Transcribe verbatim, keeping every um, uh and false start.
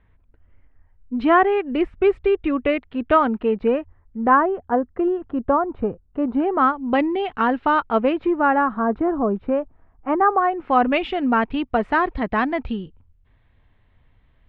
જ્યારે ડિસબ્સ્ટિટ્યુટેડ કીટોન કે જે ડાઈઅલ્કિલ કીટોન છે કે જેમાં બંને આલ્ફા અવેજીવાળા હાજર હોય છે, એનામાઇન ફોર્મેશનમાંથી પસાર થતા નથી.